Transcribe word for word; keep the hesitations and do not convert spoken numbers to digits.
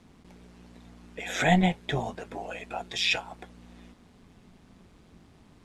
A friend had told the boy about the shop.